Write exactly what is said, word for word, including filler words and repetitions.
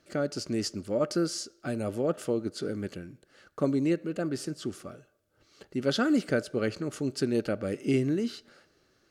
des nächsten Wortes einer Wortfolge zu ermitteln, kombiniert mit ein bisschen Zufall. Die Wahrscheinlichkeitsberechnung funktioniert dabei ähnlich